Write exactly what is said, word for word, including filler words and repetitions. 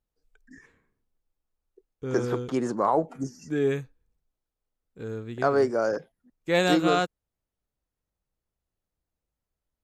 Das äh, geht es überhaupt nicht. Nee. Äh, wie geht Aber das? egal. Generator.